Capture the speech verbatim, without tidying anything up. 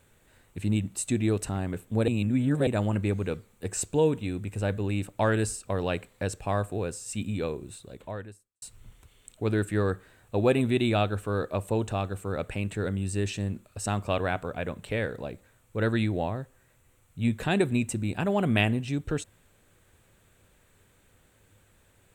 if you need studio time, if when you're ready, I want to be able to explode you, because I believe artists are like as powerful as C E Os. Like artists, whether if you're a wedding videographer, a photographer, a painter, a musician, a SoundCloud rapper, I don't care. Like whatever you are, you kind of need to be, I don't want to manage you per se.